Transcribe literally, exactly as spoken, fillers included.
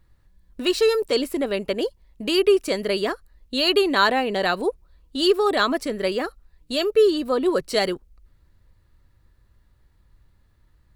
విషయం తెలిసిన వెంటనే DD. Chandraiah, AD. Narayana Rao, EO. Ramachandraiah, ఎం.పి.ఈ.ఓ.లు వచ్చారు.